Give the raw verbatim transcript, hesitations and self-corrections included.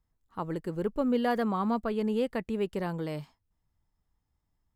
அவளுக்கு விருப்பமில்லாத மாமா பையனையே கட்டி வைக்கறாங்களே.